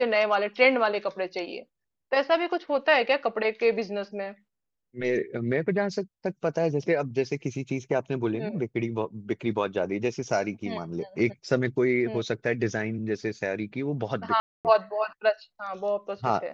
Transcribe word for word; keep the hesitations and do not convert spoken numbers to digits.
नए वाले ट्रेंड वाले कपड़े चाहिए। तो ऐसा भी कुछ होता है क्या कपड़े के बिजनेस में? मेरे मेरे को जहां तक तक पता है, जैसे अब जैसे किसी चीज के आपने बोले ना हम्म बिक्री बहु- बिक्री बहुत ज्यादा है, जैसे साड़ी की हम्म मान ले, हम्म एक समय कोई हम्म हो हम्म। सकता है डिजाइन जैसे साड़ी की वो बहुत हाँ, बिके। बहुत बहुत प्रच हाँ बहुत हाँ, प्रचलित है।